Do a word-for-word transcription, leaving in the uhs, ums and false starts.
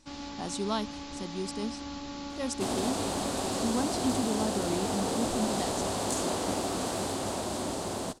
As you like, said Eustace. There's the key. He went into the library and opened the desk.